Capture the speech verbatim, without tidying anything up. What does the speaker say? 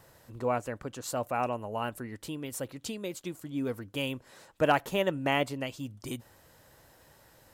and go out there and put yourself out on the line for your teammates like your teammates do for you every game. But I can't imagine that he did